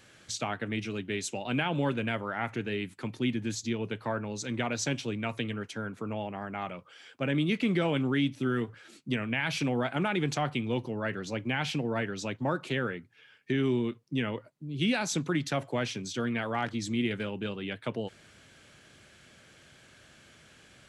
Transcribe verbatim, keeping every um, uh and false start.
stock of Major League Baseball. And now more than ever, after they've completed this deal with the Cardinals and got essentially nothing in return for Nolan Arenado. But I mean, you can go and read through, you know, national, I'm not even talking local writers, like national writers like Mark Carrig, who, you know, he asked some pretty tough questions during that Rockies media availability a couple